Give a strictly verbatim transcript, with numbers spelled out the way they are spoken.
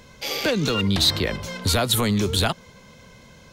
będą niskie. Zadzwoń lub za...